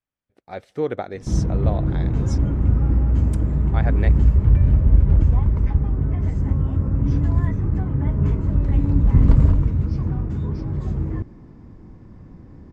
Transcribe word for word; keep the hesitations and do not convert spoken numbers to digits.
I've thought about this a lot, and I had an ex